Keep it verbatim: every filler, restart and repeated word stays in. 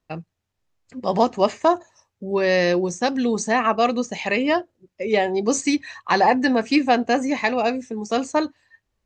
باباه توفى و- وساب له ساعة برضه سحرية. يعني بصي، على قد ما في فانتازيا حلوة قوي في المسلسل،